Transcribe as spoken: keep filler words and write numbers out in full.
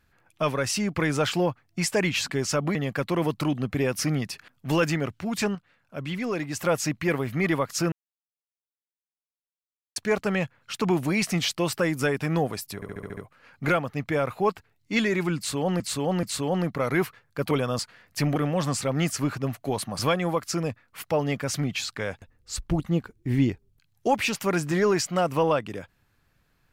А в России произошло историческое событие, которого трудно переоценить. Владимир Путин объявил о регистрации первой в мире вакцины экспертами, чтобы выяснить, что стоит за этой новостью. Грамотный пиар-ход или революционный, ционный, ционный прорыв, который нас тем более можно сравнить с выходом в космос. Звание у вакцины вполне космическое. Спутник Ви. Общество разделилось на два лагеря.